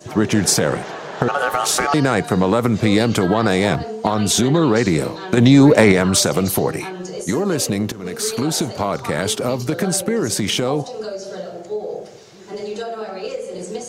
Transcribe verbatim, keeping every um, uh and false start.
Richard Syrett. Friday night from eleven p.m. to one a.m. on Zoomer Radio, the new A M seven forty. You're listening to an exclusive podcast of The Conspiracy Show. And then you don't know where he is and is missing.